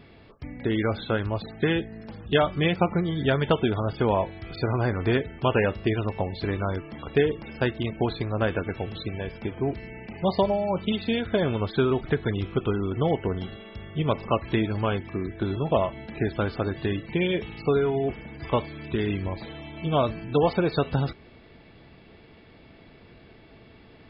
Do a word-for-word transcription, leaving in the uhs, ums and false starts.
ていらっしゃいまして、いや、明確にやめたという話は知らないので、まだやっているのかもしれなくて、最近更新がないだけかもしれないですけど、まあ、その ティーシーエフエム の収録テクニックというノートに今使っているマイクというのが掲載されていて、それを使っています。今、ど忘れちゃった